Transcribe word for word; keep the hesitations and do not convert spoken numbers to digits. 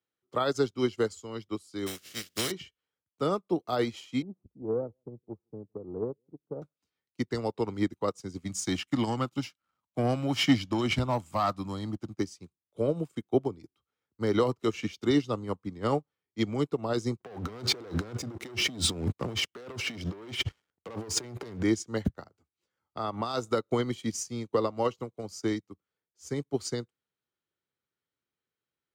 traz as duas versões do seu X dois, tanto a I X, que é cem por cento elétrica, que tem uma autonomia de quatrocentos e vinte e seis quilômetros, como o X dois renovado no M trinta e cinco. Como ficou bonito. Melhor do que o X três, na minha opinião, e muito mais empolgante e elegante do que o X um. Então, espera o X dois para você entender esse mercado. A Mazda com M X cinco, ela mostra um conceito cem por cento